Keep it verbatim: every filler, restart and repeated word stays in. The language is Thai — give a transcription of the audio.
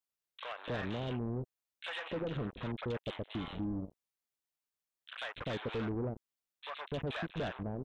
ก่อนหน้านี้ถ้าฉันเห็นทำตัวปกติดีใครจะไปรู้ล่ะว่าเขาคิดแบบนั้น